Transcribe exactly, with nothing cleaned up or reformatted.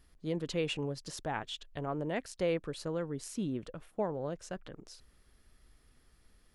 The invitation was dispatched, and on the next day Priscilla received a formal acceptance.